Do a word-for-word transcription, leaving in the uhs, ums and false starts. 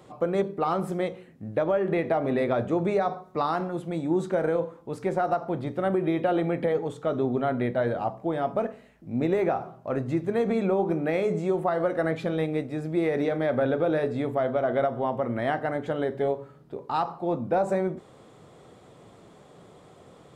अपने प्लान्स में double data मिलेगा। जो भी आप प्लान उसमें यूज़ कर रहे हो उसके साथ आपको जितना भी डेटा लिमिट है उसका दोगुना डेटा आपको यहाँ पर मिलेगा। और जितने भी लोग नए जियो फाइबर कनेक्शन लेंगे, जिस भी एरिया में अवेलेबल है जियो फाइबर, अगर आप वहाँ पर नया कनेक्शन लेते हो तो आपको दस एम